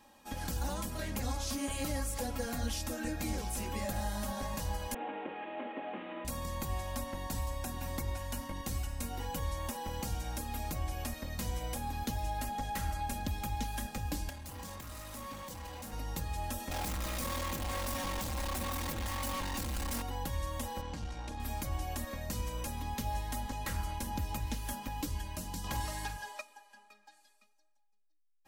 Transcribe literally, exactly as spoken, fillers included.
А поймешь через года, что любил тебя.